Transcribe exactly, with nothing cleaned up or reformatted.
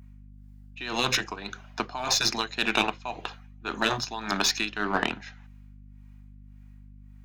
Geologically, the pass is located on a fault that runs along the Mosquito Range.